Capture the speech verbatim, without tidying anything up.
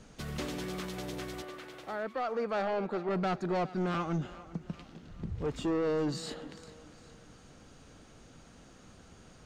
All right, I brought Levi home because we're about to go up the mountain, which is